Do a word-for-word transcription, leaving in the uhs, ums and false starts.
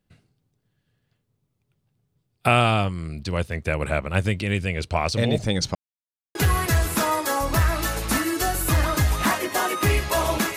Um, do I think that would happen? I think anything is possible. Anything is possible.